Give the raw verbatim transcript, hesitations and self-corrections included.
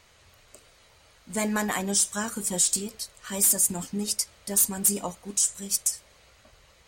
Wenn man eine Sprache versteht, heißt das noch nicht, dass man sie auch gut spricht.